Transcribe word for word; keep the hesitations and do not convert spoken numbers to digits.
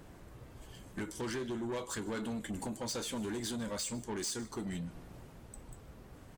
Le projet de loi prévoit donc une compensation de l'exonération pour les seules communes.